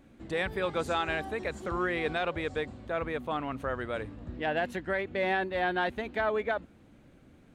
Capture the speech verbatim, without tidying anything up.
Danfield goes on, and I think at three, and that'll be a big, that'll be a fun one for everybody. Yeah, that's a great band, and I think uh, we got